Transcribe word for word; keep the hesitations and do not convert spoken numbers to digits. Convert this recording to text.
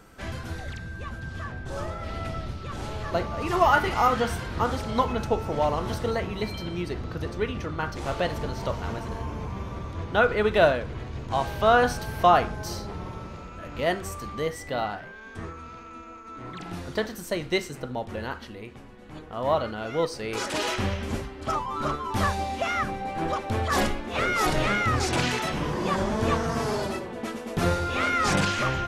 Like, you know what, I think I'll just, I'm just not going to talk for a while, I'm just going to let you listen to the music because it's really dramatic. I bet it's going to stop now, isn't it? Nope, here we go. Our first fight against this guy. I'm tempted to say this is the Moblin, actually. Oh, I don't know, we'll see.